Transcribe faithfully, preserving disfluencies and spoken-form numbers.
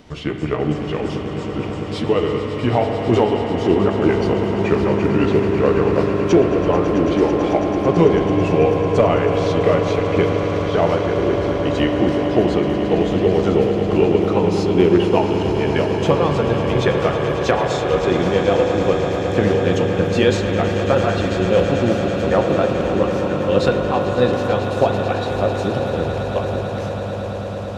先不讲物不讲质，这种奇怪的癖好，不销售不是有两个颜色，全票绝对是比较优的。做工当然是六七网的好，它特点就是说在膝盖前片、下半片的位置以及裤子后身都是用了这种格纹康斯列 Rich Dog 的面料，穿上身明显感觉加持了这个面料的部分，就有那种很结实的感觉，但它其实没有不舒服，腰部带挺柔软的，而甚至它不是那种非常宽的版型，它直筒的很短。